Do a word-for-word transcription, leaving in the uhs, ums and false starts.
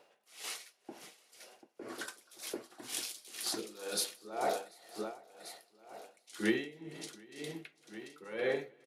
So there's black, black, black, green, green, green, gray,